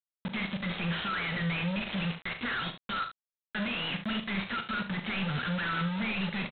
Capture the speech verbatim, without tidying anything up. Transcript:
definitely higher than they initially set out. But for me, if we finish top half of the table and we're on a really good